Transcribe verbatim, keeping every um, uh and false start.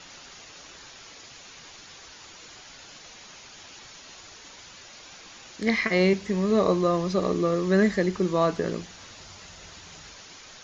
يا حياتي، ما شاء الله ما شاء الله، ربنا يخليكم لبعض يا رب.